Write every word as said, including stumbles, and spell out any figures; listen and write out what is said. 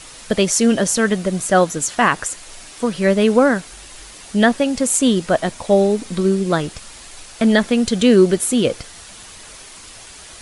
but they soon asserted themselves as facts, for here they were. Nothing to see but a cold blue light, and nothing to do but see it.